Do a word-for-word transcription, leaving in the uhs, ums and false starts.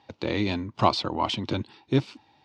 day in Prosser, Washington, if